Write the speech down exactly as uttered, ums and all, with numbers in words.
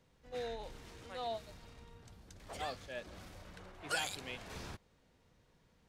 Oh, no. Oh, shit. He's after me.